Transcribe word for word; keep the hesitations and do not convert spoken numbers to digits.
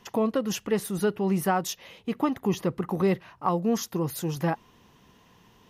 conta dos preços atualizados e quanto custa percorrer alguns troços da